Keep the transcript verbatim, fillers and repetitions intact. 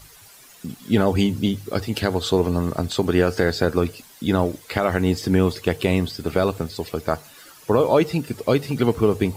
you know, he, he I think Kev O'Sullivan and, and somebody else there said, like, you know, Kelleher needs to move to get games to develop and stuff like that. But I, I think I think Liverpool have been